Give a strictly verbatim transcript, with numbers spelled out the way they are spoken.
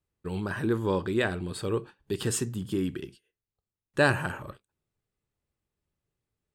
اون محل واقعی الماسا رو به کس دیگه ای بگه. در هر حال